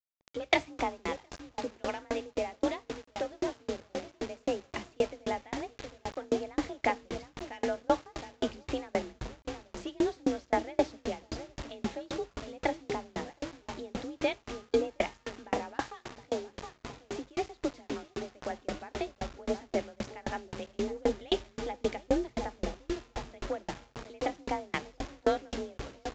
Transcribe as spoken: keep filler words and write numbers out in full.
Letras Encadenadas, tu programa de literatura todos los miércoles de seis a siete de la tarde con Miguel Ángel Cáceres, Carlos Rojas y Cristina Bermejo. Síguenos en nuestras redes sociales, en Facebook Letras Encadenadas y en Twitter Letras barra baja G. Si quieres escucharnos desde cualquier parte, puedes hacerlo descargándote en Google Play la aplicación de Getafe. Recuerda, Letras Encadenadas, todos los miércoles